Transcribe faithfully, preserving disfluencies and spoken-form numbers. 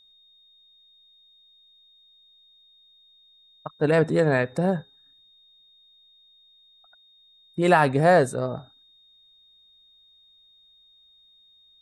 اكتر لعبه تقيله انا لعبتها تقيله على الجهاز اه.